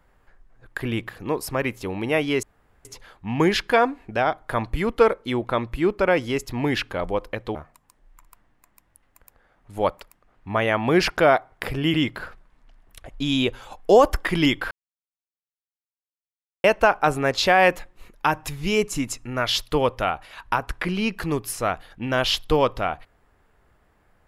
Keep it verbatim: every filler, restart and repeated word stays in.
Клик. Ну, смотрите, у меня есть мышка, да, компьютер, и у компьютера есть мышка. Вот эту. Вот. Моя мышка клик. И отклик это означает ответить на что-то, откликнуться на что-то.